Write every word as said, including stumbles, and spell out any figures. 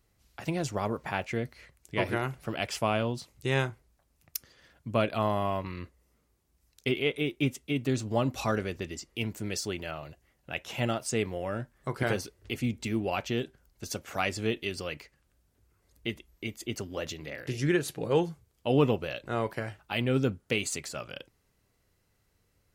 I think it has Robert Patrick, the guy okay. who, from X-Files. Yeah. But um, it it, it it it there's one part of it that is infamously known, and I cannot say more. Okay. Because if you do watch it, the surprise of it is like, it it's it's legendary. Did you get it spoiled? A little bit. Oh, okay. I know the basics of it.